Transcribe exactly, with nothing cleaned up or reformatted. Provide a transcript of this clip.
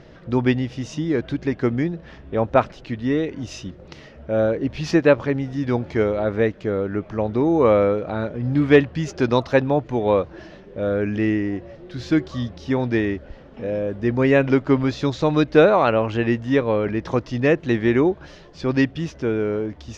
dont bénéficient euh, toutes les communes et en particulier ici. Euh, et puis cet après-midi, donc euh, avec euh, le plan d'eau, euh, un, une nouvelle piste d'entraînement pour euh, euh, les, tous ceux qui, qui ont des, euh, des moyens de locomotion sans moteur. Alors j'allais dire euh, les trottinettes, les vélos, sur des pistes euh, qui